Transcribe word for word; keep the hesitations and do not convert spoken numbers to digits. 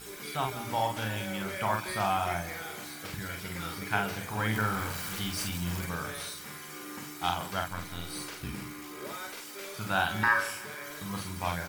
stuff involving, you know, Darkseid appearances and kind of the greater D C universe uh, references to to that. The Muslim Bugger.